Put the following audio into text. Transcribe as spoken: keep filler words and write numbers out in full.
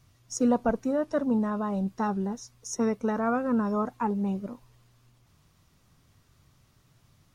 Si la partida terminaba en tablas, se declaraba ganador al negro.